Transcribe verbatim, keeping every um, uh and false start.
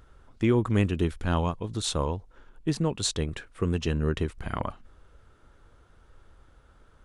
The augmentative power of the soul is not distinct from the generative power.